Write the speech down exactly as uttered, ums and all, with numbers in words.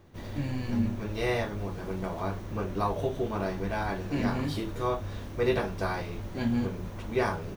มันแย่ไปหมดเลยมันแบบว่าเหมือนเราควบคุมอะไรไม่ได้เลยทุกอย่างคิดก็ไม่ได้ดั่งใจเหมือนทุกอย่าง